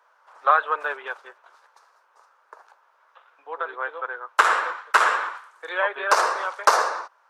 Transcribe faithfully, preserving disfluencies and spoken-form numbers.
last बंदा है भैया से बोट रिवाइव करेगा रिवाइव दे रहा हूं यहां पे